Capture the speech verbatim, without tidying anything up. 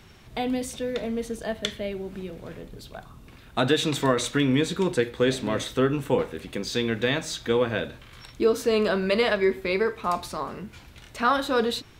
And Mister and Missus F F A will be awarded as well. Auditions for our spring musical take place March third and fourth. If you can sing or dance, go ahead. You'll sing a minute of your favorite pop song. Talent show audition